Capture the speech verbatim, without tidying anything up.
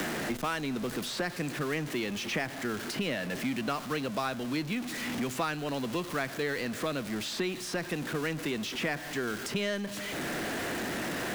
Finding the book of Second Corinthians chapter ten. If you did not bring a Bible with you, you'll find one on the book rack there in front of your seat. Second Corinthians chapter ten.